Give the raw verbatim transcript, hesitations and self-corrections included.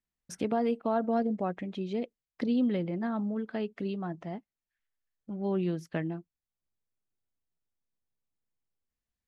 उसके बाद एक और बहुत इंपॉर्टेंट चीज है, क्रीम ले लेना, अमूल का एक क्रीम आता है, वो यूज करना।